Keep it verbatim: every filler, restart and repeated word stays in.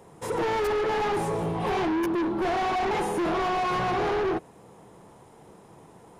En tu corazón.